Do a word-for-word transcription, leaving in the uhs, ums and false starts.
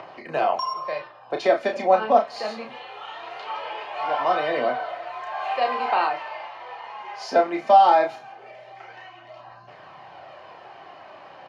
No. Okay. But you have fifty-one bucks. seventy. You got money anyway. Seventy-five. Seventy-five.